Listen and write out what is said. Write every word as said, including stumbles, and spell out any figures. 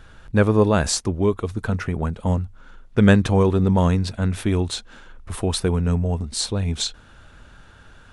Nevertheless, the work of the country went on. The men toiled in the mines and fields, perforce they were no more than slaves.